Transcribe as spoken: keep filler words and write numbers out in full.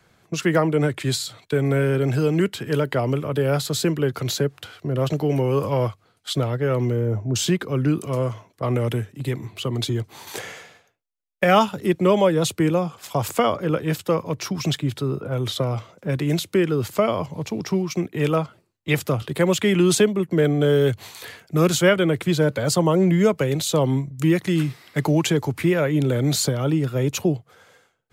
Nu skal vi i gang med den her quiz. Den, øh, den hedder Nyt eller Gammelt, og det er så simpelt et koncept, men også en god måde at snakke om øh, musik og lyd og bare nørde igennem, som man siger. Er et nummer, jeg spiller fra før eller efter årtusindskiftet? Altså, er det indspillet før år to tusind eller efter? Det kan måske lyde simpelt, men øh, noget af det svære ved den her quiz er, at der er så mange nyere bands, som virkelig er gode til at kopiere en eller anden særlig retro